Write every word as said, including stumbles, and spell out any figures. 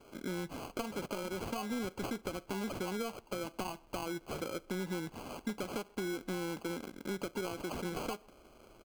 kansallisessa on pyydetty sitten, että museon johtaja päättää itse, että mihin, mitä sopii, niin kuin, mitä tilaisuus sinne